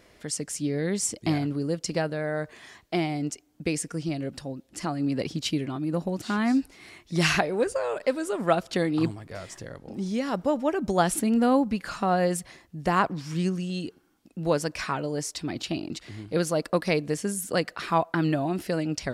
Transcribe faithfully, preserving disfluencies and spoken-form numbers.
for six years yeah. and we lived together, and basically he ended up told, telling me that he cheated on me the whole time. Yeah, it was a it was a rough journey. Oh my God, it's terrible. Yeah, but what a blessing though, because that really was a catalyst to my change. Mm-hmm. It was like, okay, this is like how I know I'm feeling terrible